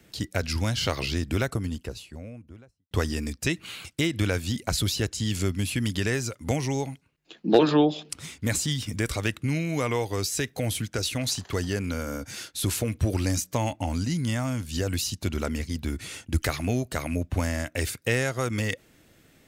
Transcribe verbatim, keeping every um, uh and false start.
qui est adjoint chargé de la communication, de la citoyenneté et de la vie associative. Monsieur Miguelez, bonjour. Bonjour. Merci d'être avec nous. Alors, ces consultations citoyennes euh, se font pour l'instant en ligne hein, via le site de la mairie de, de Carmaux, carmaux point f r, mais